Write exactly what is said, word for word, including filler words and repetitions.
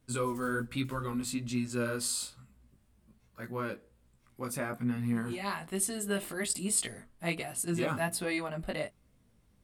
is over. People are going to see Jesus. Like, what? What's happening here? Yeah, this is the first Easter, I guess. Is yeah. if that's where you want to put it.